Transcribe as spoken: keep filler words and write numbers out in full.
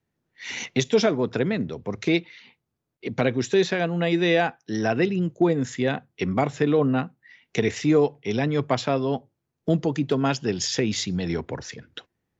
Esto es algo tremendo, porque, para que ustedes hagan una idea, la delincuencia en Barcelona creció el año pasado un poquito más del seis coma cinco por ciento.